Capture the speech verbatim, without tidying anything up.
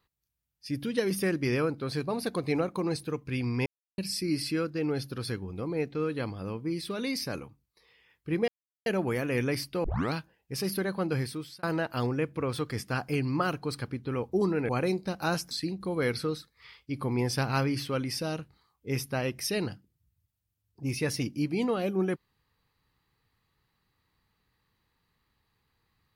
Si tú ya viste el video, entonces vamos a continuar con nuestro primer ejercicio de nuestro segundo método llamado Visualízalo. Primero voy a leer la historia, esa historia cuando Jesús sana a un leproso que está en Marcos capítulo uno, en el cuarenta hasta cinco versos, y comienza a visualizar esta escena. Dice así: y vino a él un leproso